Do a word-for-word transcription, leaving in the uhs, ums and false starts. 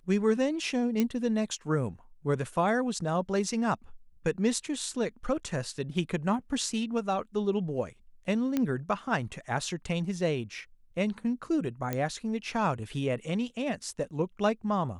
We were then shown into the next room, where the fire was now blazing up, but Mister Slick protested he could not proceed without the little boy, and lingered behind to ascertain his age, and concluded by asking the child if he had any aunts that looked like Mamma.